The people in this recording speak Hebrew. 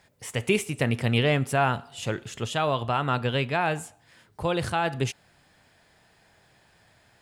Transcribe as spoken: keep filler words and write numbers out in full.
סטטיסטית אני כנראה אמצא של, שלושה או ארבעה מאגרי גז, כל אחד בש...